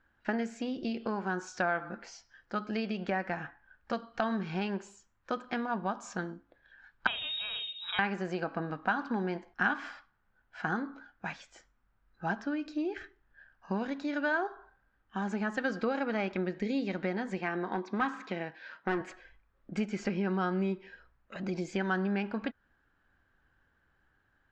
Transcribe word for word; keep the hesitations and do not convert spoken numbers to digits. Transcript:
Van de C E O van Starbucks, tot Lady Gaga, tot Tom Hanks, tot Emma Watson. Vragen ze zich op een bepaald moment af van, wacht, wat doe ik hier? Hoor ik hier wel? Oh, ze gaan zelfs doorhebben dat ik een bedrieger ben. Hè? Ze gaan me ontmaskeren, want dit is toch helemaal niet, dit is helemaal niet mijn competentie.